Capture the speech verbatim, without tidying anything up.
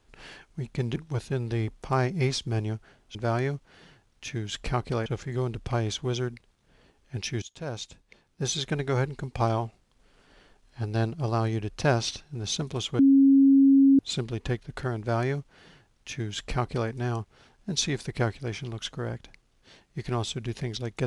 We can, within the PyAce menu, value, choose calculate. So if you go into PyAce Wizard and choose test, this is going to go ahead and compile and then allow you to test. In the simplest way, simply take the current value, choose calculate now, and see if the calculation looks correct. You can also do things like get